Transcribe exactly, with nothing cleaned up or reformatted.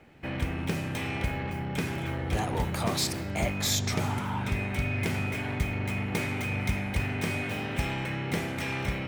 That will cost extra.